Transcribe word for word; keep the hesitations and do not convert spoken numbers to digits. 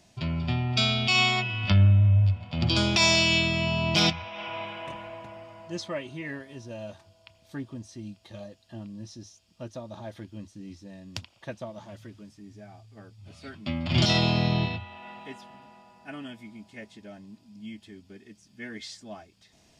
This right here is a frequency cut. Um, this is lets all the high frequencies in, cuts all the high frequencies out, or a certain. It's I don't know if you can catch it on YouTube, but it's very slight.